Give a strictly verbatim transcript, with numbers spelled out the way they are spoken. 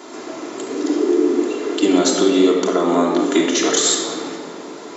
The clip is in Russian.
киностудия paramount pictures